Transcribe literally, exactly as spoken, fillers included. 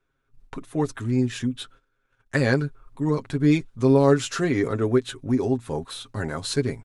put forth green shoots, and grew up to be the large tree under which we old folks are now sitting.